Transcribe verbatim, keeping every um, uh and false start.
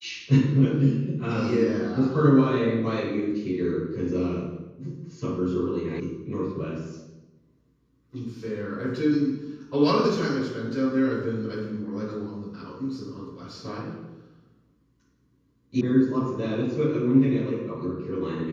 Um, that's Yeah. part of why why I moved here, because uh, the, the suburbs are really nice, Northwest. Fair. I've been a lot of the time I've spent down there. I've been I've been more like along the mountains and on the west side. There's lots of that. That's what uh, one thing I like about North Carolina.